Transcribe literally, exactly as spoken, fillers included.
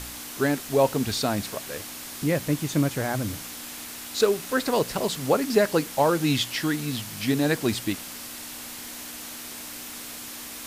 Grant, welcome to Science Friday. Yeah, thank you so much for having me. So, first of all, tell us, what exactly are these trees, genetically speaking?